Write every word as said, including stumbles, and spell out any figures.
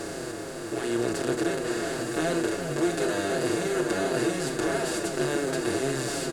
why you want to look at it. And we're going to hear about his past and his